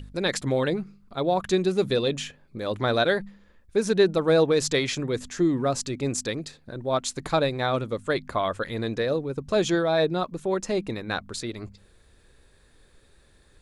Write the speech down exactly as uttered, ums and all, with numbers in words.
The next morning, I walked into the village, mailed my letter, visited the railway station with true rustic instinct, and watched the cutting out of a freight car for Annandale with a pleasure I had not before taken in that proceeding.